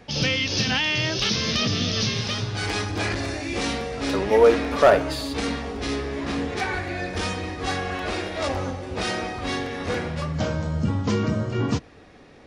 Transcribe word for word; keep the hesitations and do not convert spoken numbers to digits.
Bass in hand. To Lloyd Price.